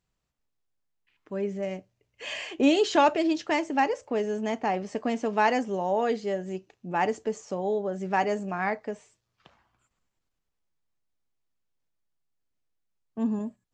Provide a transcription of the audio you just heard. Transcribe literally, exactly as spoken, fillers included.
Pois é. E em shopping a gente conhece várias coisas, né, Thay? Você conheceu várias lojas e várias pessoas e várias marcas. Uhum.